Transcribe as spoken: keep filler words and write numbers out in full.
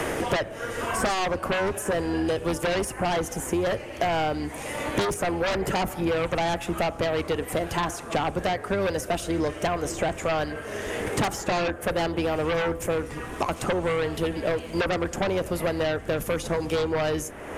but saw the quotes and it was very surprised to see it um, based on one tough year, but I actually thought Barry did a fantastic job with that crew, and especially looked down the stretch run. Tough start for them being on the road for October into uh, November twentieth was when their, their first home game was.